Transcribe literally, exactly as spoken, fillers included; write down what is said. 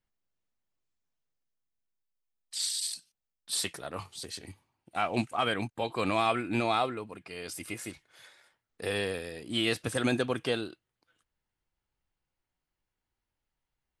S- Sí, claro, sí, sí. A, un- a ver, un poco, no hablo, no hablo porque es difícil. Eh, y especialmente porque el,